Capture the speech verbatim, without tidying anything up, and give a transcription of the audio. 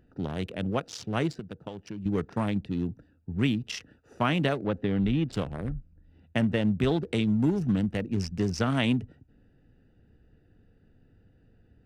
like and what slice of the culture you are trying to reach, find out what their needs are, and then build a movement that is designed